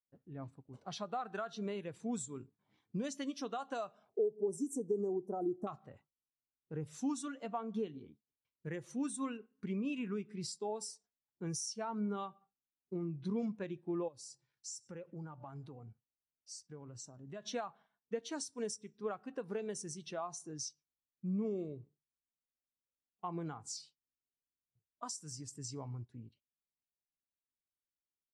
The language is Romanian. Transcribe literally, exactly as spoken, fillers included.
le-am făcut. Așadar, dragii mei, refuzul nu este niciodată o poziție de neutralitate. Refuzul Evangheliei, refuzul primirii lui Hristos înseamnă un drum periculos spre un abandon, spre o lăsare. De aceea, de aceea spune Scriptura, câtă vreme se zice astăzi, nu amânați. Astăzi este ziua mântuirii.